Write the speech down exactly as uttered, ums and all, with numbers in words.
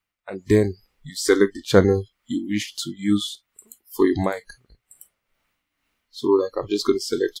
and then you select the channel you wish to use for your mic. So like I'm just going to select